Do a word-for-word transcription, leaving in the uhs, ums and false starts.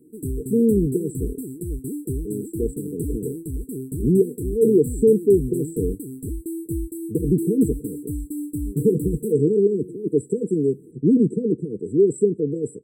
clean vessel. We are only a simple vessel that becomes a compass. Let alone a compass touching it, we become a compass. We're a simple vessel.